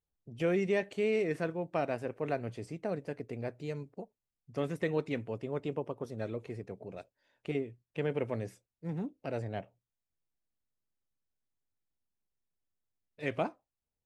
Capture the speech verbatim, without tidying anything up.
Yo diría que es algo para hacer por la nochecita, ahorita que tenga tiempo. Entonces tengo tiempo, tengo tiempo para cocinar lo que se te ocurra. ¿Qué, qué me propones? Ujú, para cenar. ¿Epa?